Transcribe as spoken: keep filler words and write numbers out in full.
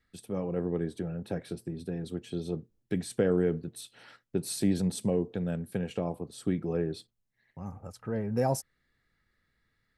just about what everybody's doing in Texas these days, which is a big spare rib that's that's seasoned, smoked, and then finished off with a sweet glaze. Wow, that's great. They also